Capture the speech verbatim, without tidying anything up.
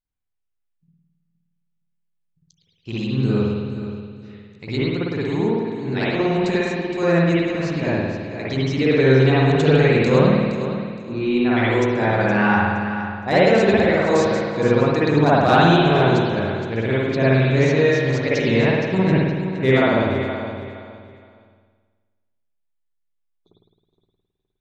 Qué lindo. Aquí en Puerto Perú no hay como mucho de ese tipo de ambientes musicales. Aquí en Chile predomina mucho el reggaetón y no me gusta para nada. Hay canciones pegajosas, pero ponte tú Bad Bunny no me gusta. Prefiero escuchar mil veces música chilena que Bad Bunny.